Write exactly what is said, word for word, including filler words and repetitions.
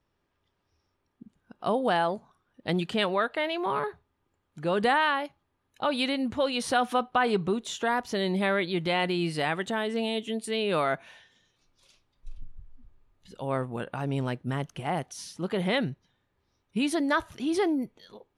Oh, well. And you can't work anymore? Go die. Oh, you didn't pull yourself up by your bootstraps and inherit your daddy's advertising agency or... Or what, I mean, like Matt Gaetz. Look at him. He's a nothing, he's a,